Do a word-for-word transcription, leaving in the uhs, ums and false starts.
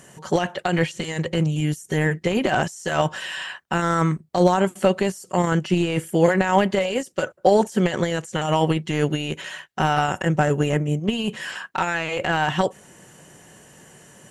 collect, understand, and use their data. So um, a lot of focus on G A four nowadays, but ultimately that's not all we do. We, uh, and by we, I mean me, I uh, help